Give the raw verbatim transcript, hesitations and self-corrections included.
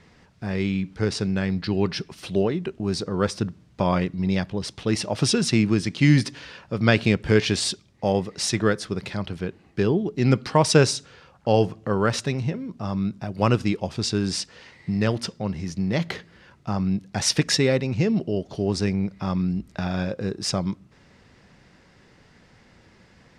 A person named George Floyd was arrested by Minneapolis police officers. He was accused of making a purchase of cigarettes with a counterfeit bill. In the process of arresting him, um, one of the officers knelt on his neck, um, asphyxiating him or causing um, uh, some